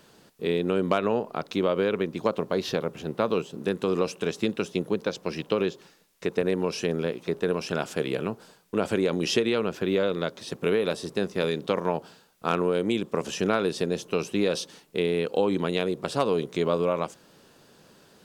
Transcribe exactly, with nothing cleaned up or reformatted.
Eh, no en vano, aquí va a haber veinticuatro países representados dentro de los trescientos cincuenta expositores que tenemos en la, que tenemos en la feria, ¿no? Una feria muy seria, una feria en la que se prevé la asistencia de en torno a nueve mil profesionales en estos días, eh, hoy, mañana y pasado, en que va a durar la